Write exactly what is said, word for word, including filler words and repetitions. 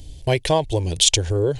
My compliments to her.